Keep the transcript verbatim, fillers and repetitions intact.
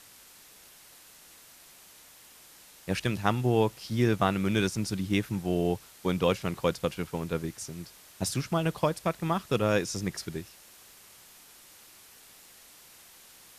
Ja, stimmt, Hamburg, Kiel, Warnemünde, das sind so die Häfen, wo, wo in Deutschland Kreuzfahrtschiffe unterwegs sind. Hast du schon mal eine Kreuzfahrt gemacht oder ist das nichts für dich?